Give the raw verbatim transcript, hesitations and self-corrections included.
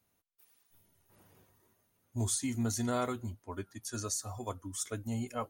Musí v mezinárodní politice zasahovat důsledněji a účinněji.